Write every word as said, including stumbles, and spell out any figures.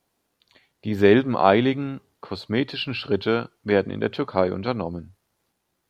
Dieselben eiligen, kosmetischen Schritte werden in der Türkei unternommen.